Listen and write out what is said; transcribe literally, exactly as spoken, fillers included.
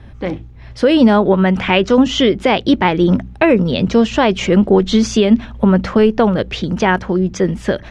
对。所以呢，我们台中市在一百零二年就率全国之先，我们推动了平价托育政策。